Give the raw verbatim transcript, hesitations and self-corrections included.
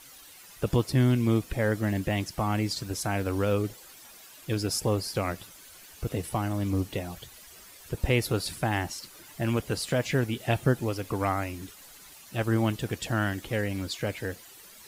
The platoon moved Peregrine and Banks' bodies to the side of the road. It was a slow start, but they finally moved out. The pace was fast, and with the stretcher the effort was a grind. Everyone took a turn carrying the stretcher.